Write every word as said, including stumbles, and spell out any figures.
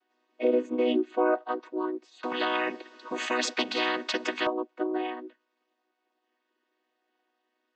It is named for Antoine Souillard, who first began to develop the land.